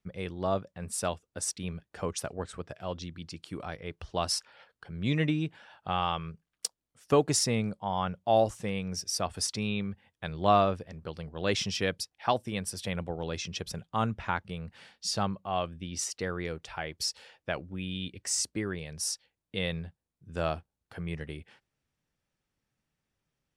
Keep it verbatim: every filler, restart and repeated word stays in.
I'm a love and self-esteem coach that works with the L G B T Q I A plus community, um, focusing on all things self-esteem and love and building relationships, healthy and sustainable relationships, and unpacking some of these stereotypes that we experience in the community.